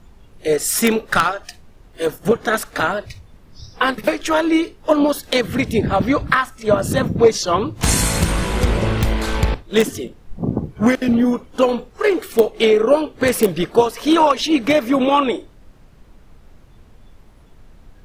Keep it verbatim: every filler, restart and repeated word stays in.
a SIM card, a voter's card, and virtually almost everything. Have you asked yourself questions? Listen, when you don't print for a wrong person because he or she gave you money,